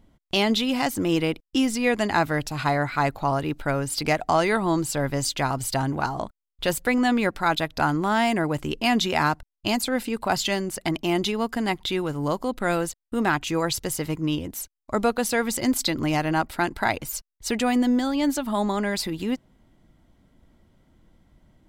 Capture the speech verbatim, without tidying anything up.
Angie has made it easier than ever to hire high-quality pros to get all your home service jobs done well. Just bring them your project online or with the Angie app, answer a few questions, and Angie will connect you with local pros who match your specific needs. Or book a service instantly at an upfront price. So join the millions of homeowners who use